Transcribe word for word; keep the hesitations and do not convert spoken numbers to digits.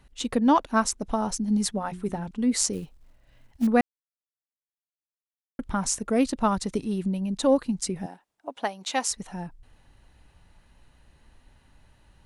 She could not ask the parson and his wife without Lucy, and when she would pass the greater part of the evening in talking to her or playing chess with her.